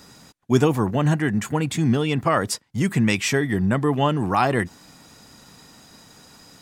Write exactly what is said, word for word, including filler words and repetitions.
With over one hundred twenty-two million parts, you can make sure your number one ride or